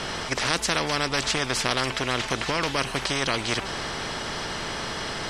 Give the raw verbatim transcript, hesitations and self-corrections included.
هڅه روانه ده چې د سالنګ تونل په دواړو برخو کې راګیر